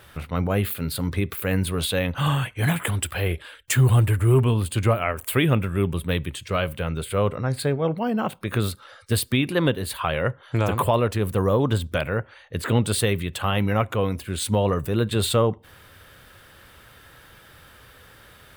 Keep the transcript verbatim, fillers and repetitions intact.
But my wife and some people, friends were saying, oh, you're not going to pay two hundred rubles to drive, or three hundred rubles maybe to drive down this road. And I say, well, why not? Because the speed limit is higher. No. The quality of the road is better. It's going to save you time. You're not going through smaller villages. So